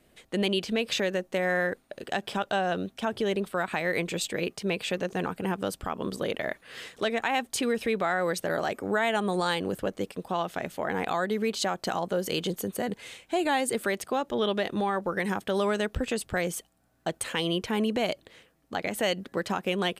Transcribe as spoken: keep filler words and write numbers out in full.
then they need to make sure that they're uh, cal- um, calculating for a higher interest rate to make sure that they're not going to have those problems later. Like I have two or three borrowers that are like right on the line with what they can qualify for. And I already reached out to all those agents and said, hey guys, if rates go up a little bit more, we're going to have to lower their purchase price a tiny, tiny bit. Like I said, we're talking like